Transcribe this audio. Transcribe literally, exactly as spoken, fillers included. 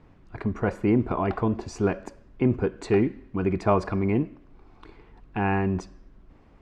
I can press the input icon to select input two, where the guitar is coming in, and